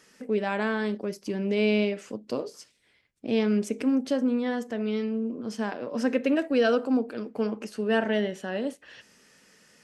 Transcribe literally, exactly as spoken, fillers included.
cuidara en cuestión de fotos. Em, sé que muchas niñas también, o sea, o sea, que tenga cuidado como que, con lo que sube a redes, ¿sabes?